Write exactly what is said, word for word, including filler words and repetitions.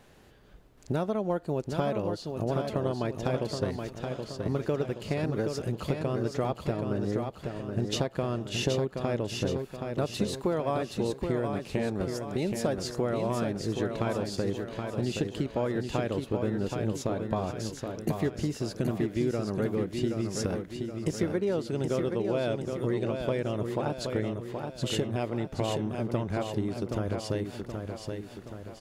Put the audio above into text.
Now that I'm working with now titles, working with I want to turn on my title sync. I'm going to go to the canvas and click on the drop-down menu and check on Show Title Sync. Now two square lines will appear in the canvas. The inside square line is your title sync, and you should keep all your titles within this inside box. If your piece is going to be viewed on a regular T V set, if your video is going to go to the web or you're going to play it on a flat screen, you shouldn't have any problem and don't have to use the title safe.